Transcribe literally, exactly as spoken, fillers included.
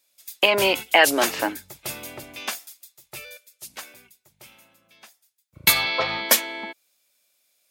Amy Edmondson.